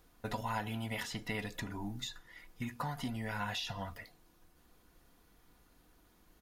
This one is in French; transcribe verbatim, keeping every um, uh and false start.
de droit à l'université de Toulouse, il continua à chanter.